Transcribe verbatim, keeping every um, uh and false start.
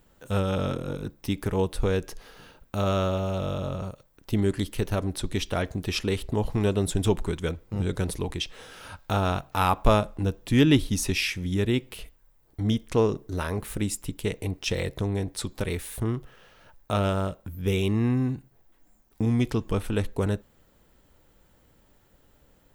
äh, die gerade halt äh, die Möglichkeit haben zu gestalten, das schlecht machen, ja, dann sollen sie abgeholt werden. Mhm. Ja, ganz logisch. Äh, aber natürlich ist es schwierig, mittel-langfristige Entscheidungen zu treffen, äh, wenn unmittelbar vielleicht gar nicht